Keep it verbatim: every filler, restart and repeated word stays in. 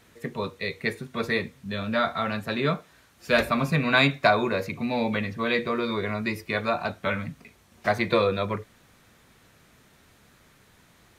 eh, que estos poseen, de dónde habrán salido. O sea, estamos en una dictadura, así como Venezuela y todos los gobiernos de izquierda actualmente. Casi todos, ¿no? Porque